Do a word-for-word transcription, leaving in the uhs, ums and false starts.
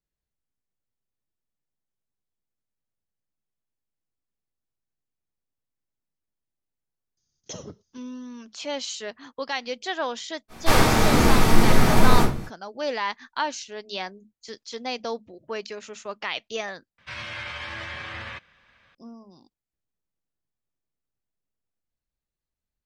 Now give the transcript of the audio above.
嗯，确实，我感觉这种事这种现象，我感觉到可能未来二十年之之内都不会，就是说改变。嗯。